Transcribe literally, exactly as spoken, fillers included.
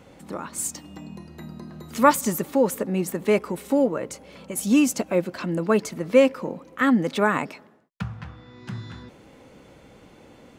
Thrust. Thrust is the force that moves the vehicle forward. It's used to overcome the weight of the vehicle and the drag.